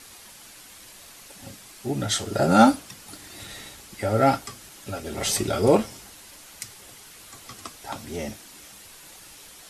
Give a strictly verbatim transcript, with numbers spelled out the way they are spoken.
Una soldada. Y ahora la del oscilador. También.